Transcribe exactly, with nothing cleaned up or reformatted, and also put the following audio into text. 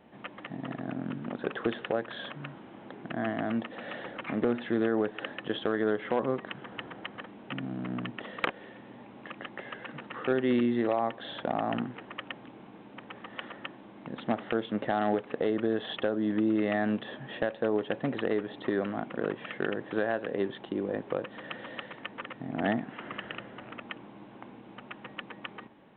and what's a twist flex, and I go through there with just a regular short hook. And pretty easy locks. Um, it's my first encounter with Abus, W V, and Chateau, which I think is Abus too. I'm not really sure because it has an Abus keyway, but anyway.